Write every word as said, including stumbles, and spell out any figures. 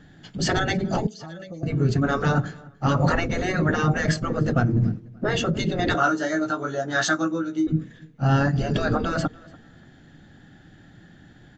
সেখানে খুব দ্বীপ রয়েছে, মানে আমরা ওখানে গেলে ওটা আমরা এক্সপ্লোর করতে পারবো। মানে সত্যি তুমি একটা ভালো জায়গার কথা বললে, আমি আশা করবো যদি যেহেতু এখন তো